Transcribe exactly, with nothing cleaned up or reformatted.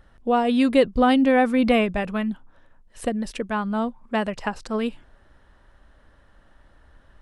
"Why, you get blinder every day, Bedwin," said Mister Brownlow, rather testily.